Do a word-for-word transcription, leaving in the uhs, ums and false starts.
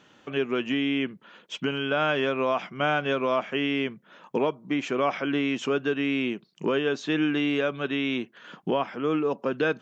الرجيم بسم الله الرحمن الرحيم رب اشرح لي صدري ويسر لي أمري واحلل عقدة